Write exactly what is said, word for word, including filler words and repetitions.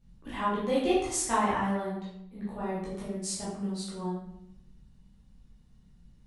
But how did they get to Sky Island? Inquired the third snub-nosed one.